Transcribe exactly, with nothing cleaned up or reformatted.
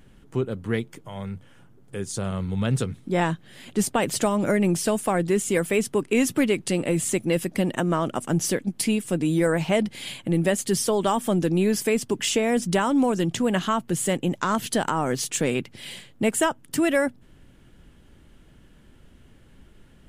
put a brake on its uh, momentum. Yeah. Despite strong earnings so far this year, Facebook is predicting a significant amount of uncertainty for the year ahead. And investors sold off on the news. Facebook shares down more than two point five percent in after-hours trade. Next up, Twitter.